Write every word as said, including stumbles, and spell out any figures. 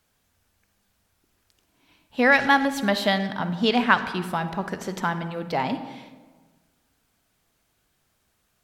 Here at Mama's Mission, I'm here to help you find pockets of time in your day